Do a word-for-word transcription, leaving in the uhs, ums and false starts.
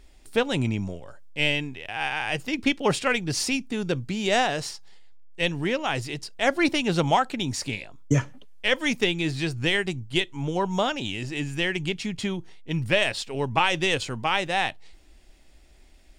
filling anymore. And I think people are starting to see through the B S and realize it's everything is a marketing scam. Yeah. Everything is just there to get more money, is is there to get you to invest or buy this or buy that.